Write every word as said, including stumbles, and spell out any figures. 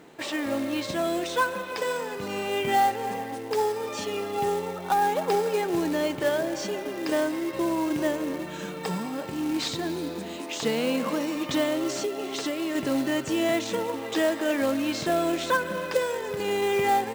是容易受伤的女人，无情无爱无怨无奈的心，能不能过一生？谁会珍惜，谁又懂得接受这个容易受伤的